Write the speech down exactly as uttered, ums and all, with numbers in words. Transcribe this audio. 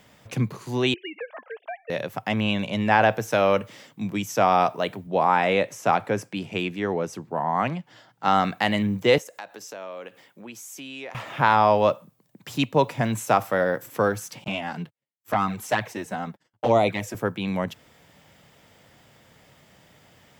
completely different perspective. I mean, in that episode, we saw like why Sokka's behavior was wrong. Um, and in this episode, we see how people can suffer firsthand from sexism, or I guess if we're being more